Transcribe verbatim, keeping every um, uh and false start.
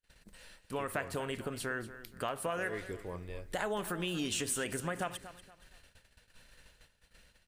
The one where Fat Tony becomes her godfather. Very good one, yeah. That one for me is just like, because my top